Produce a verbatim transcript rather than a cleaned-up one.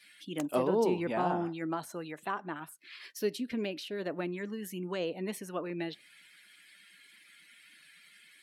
pedums. Oh, It'll do your yeah. bone, your muscle, your fat mass, so that you can make sure that when you're losing weight, and this is what we measure